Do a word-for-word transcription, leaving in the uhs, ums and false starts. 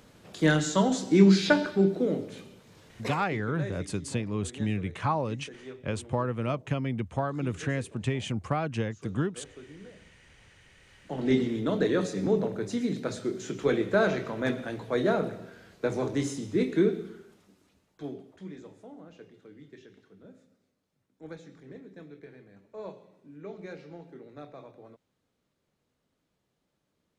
qui a un sens et où chaque mot compte. Geyer, that's at Saint Louis Community College, as part of an upcoming Department of Transportation project, the group's en éliminant d'ailleurs ces mots dans le Code civil, parce que ce toilettage est quand même incroyable d'avoir décidé que pour tous les enfants, hein, chapitre huit et chapitre neuf, on va supprimer le terme de père et mère. Or, l'engagement que l'on a par rapport à